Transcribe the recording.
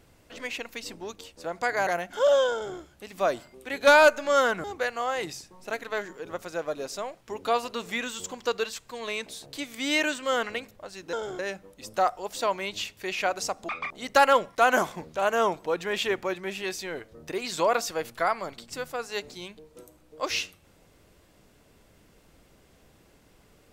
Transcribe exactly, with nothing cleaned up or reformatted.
Pode mexer no Facebook. Você vai me pagar, né? Ele vai. Obrigado, mano. Ah, é nóis. Será que ele vai, ele vai fazer a avaliação? Por causa do vírus, os computadores ficam lentos. Que vírus, mano? Nem faz ideia. Está oficialmente fechada essa porra. Ih, tá não. Tá não. Tá não. Pode mexer, pode mexer, senhor. Três horas você vai ficar, mano? O que, que você vai fazer aqui, hein? Oxi.